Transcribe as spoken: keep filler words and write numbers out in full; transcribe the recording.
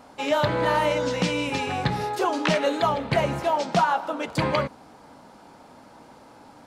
I'm nightly. Too many long days gone by for me to